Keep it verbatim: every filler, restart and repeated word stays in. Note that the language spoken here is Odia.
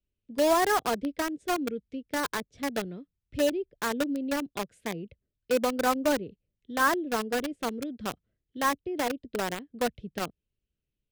ଗୋଆର ଅଧିକାଂଶ ମୃତ୍ତିକା ଆଚ୍ଛାଦନ ଫେରିକ୍ ଆଲୁମିନିୟମ ଅକ୍ସାଇଡ୍ ଏବଂ ରଙ୍ଗରେ ଲାଲ ରଙ୍ଗରେ ସମୃଦ୍ଧ ଲାଟେରାଇଟ୍ ଦ୍ୱାରା ଗଠିତ ।